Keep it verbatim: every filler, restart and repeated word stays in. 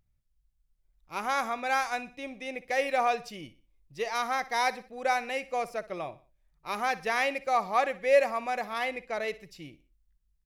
अहाँ हमरा अन्तिम दिन कहि रहल छी जे अहाँ काज पूरा नहि कऽ सकलहुँ। अहाँ जानि कऽ हर बेर हमर हानि करैत छी।